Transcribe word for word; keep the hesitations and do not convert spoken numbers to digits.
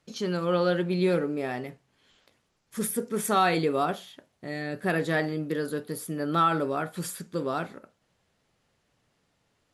için oraları biliyorum yani. Fıstıklı sahili var. Ee, Karacaali'nin biraz ötesinde Narlı var. Fıstıklı var.